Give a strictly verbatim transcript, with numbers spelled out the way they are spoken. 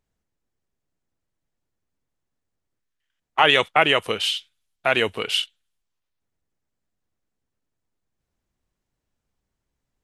Audio, audio push, audio push.